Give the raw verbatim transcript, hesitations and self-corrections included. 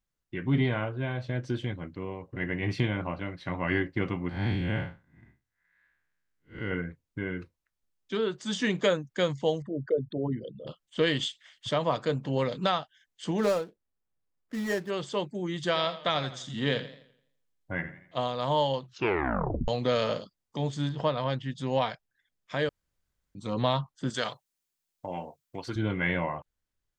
也不一定啊。现在现在资讯很多，每个年轻人好像想法又又都不太一样。对对就是资讯更更丰富、更多元了，所以想法更多了。那除了毕业就受雇一家大的企业对，啊、然后不同的公司换来换去之外，还有选择吗？是这样？哦，我是觉得没有啊。